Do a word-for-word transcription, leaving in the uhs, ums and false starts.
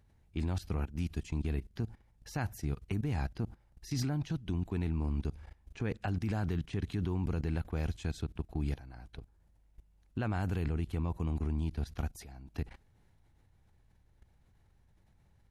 Il nostro ardito cinghialetto, sazio e beato, si slanciò dunque nel mondo, cioè al di là del cerchio d'ombra della quercia sotto cui era nato. La madre lo richiamò con un grugnito straziante.